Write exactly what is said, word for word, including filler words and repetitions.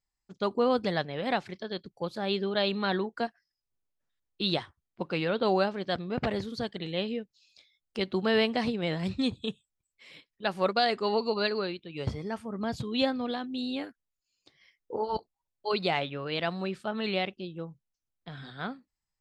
dos huevos de la nevera, frítate tu cosa ahí dura y maluca y ya, porque yo no te voy a fritar. A mí me parece un sacrilegio que tú me vengas y me dañes la forma de cómo comer el huevito. Yo, esa es la forma suya, no la mía. O, o ya, yo era muy familiar que yo. Ajá.